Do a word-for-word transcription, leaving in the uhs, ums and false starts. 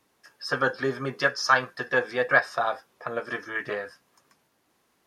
Sefydlydd mudiad saint y dyddiau diwethaf pan lofruddiwyd ef.